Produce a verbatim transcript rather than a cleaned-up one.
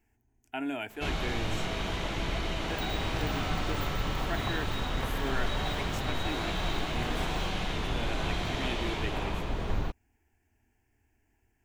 I don't know. I feel like there's, there's pressure for, I think, especially like companies, uh, like if you're gonna do a vacation.